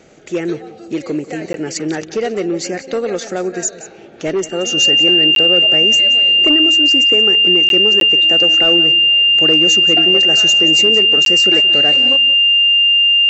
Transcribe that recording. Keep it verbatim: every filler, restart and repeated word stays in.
y el Comité Internacional quieran denunciar todos los fraudes que han estado sucediendo en todo el país, tenemos un sistema en el que hemos detectado fraude. Por ello sugerimos la suspensión del proceso electoral.